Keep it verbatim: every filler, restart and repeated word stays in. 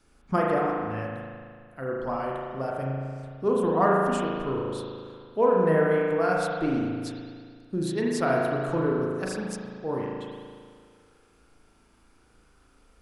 My gallant Ned, I replied, laughing, those were artificial pearls, ordinary glass beads, whose insides were coated with essence of orient.